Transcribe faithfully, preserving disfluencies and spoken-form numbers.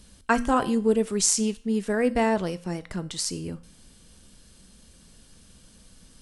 I thought you would have received me very badly if I had come to see you.